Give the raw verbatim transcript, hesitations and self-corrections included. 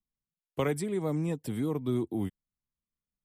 породили во мне твердую уверенность.